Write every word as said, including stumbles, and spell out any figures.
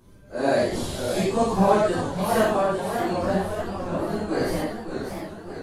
শিক্ষক হওয়ার জন্য